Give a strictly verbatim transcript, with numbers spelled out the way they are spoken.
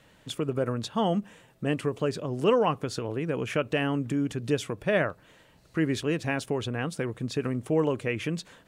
For the veteran's home meant to replace a Little Rock facility that was shut down due to disrepair. Previously, a task force announced they were considering four locations.